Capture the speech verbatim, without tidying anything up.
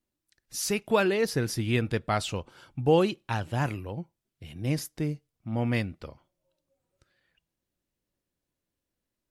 Sé cuál es el siguiente paso. Voy a darlo en este momento.